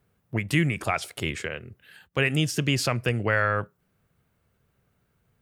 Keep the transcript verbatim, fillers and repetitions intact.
we do need classification, but it needs to be something where